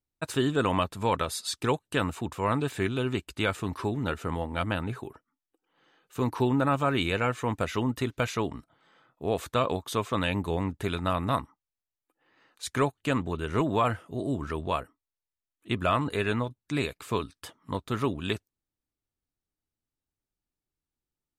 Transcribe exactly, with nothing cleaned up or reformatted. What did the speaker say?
tvivel om att vardagsskrocken fortfarande fyller viktiga funktioner för många människor. Funktionerna varierar från person till person och ofta också från en gång till en annan. Skrocken både roar och oroar. Ibland är det något lekfullt, något roligt